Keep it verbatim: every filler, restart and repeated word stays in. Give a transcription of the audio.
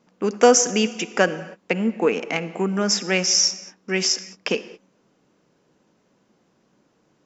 Lotus leaf chicken, Peng Kueh, and glutinous rice, rice cake.